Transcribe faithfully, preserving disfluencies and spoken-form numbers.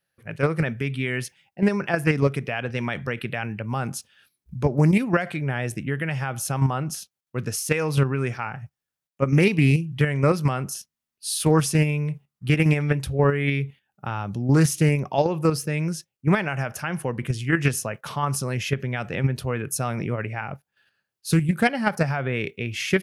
at. They're looking at big years. And then as they look at data, they might break it down into months. But when you recognize that you're going to have some months where the sales are really high, but maybe during those months, sourcing, getting inventory, uh, listing, all of those things, you might not have time for because you're just like constantly shipping out the inventory that's selling that you already have. So you kind of have to have a, a shift